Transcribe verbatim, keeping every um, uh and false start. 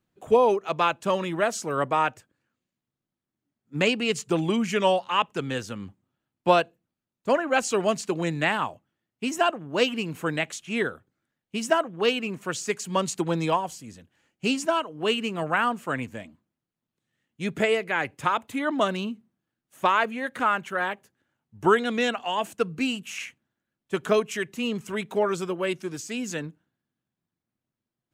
quote about Tony Ressler about maybe it's delusional optimism, but Tony Ressler wants to win now. He's not waiting for next year. He's not waiting for six months to win the offseason. He's not waiting around for anything. You pay a guy top-tier money, five-year contract, bring him in off the beach to coach your team three quarters of the way through the season.